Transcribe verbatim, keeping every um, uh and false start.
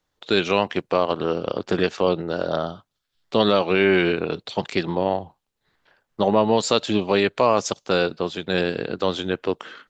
des gens qui parlent euh, au téléphone euh, dans la rue euh, tranquillement. Normalement, ça, tu ne le voyais pas à certains- dans une, dans une époque.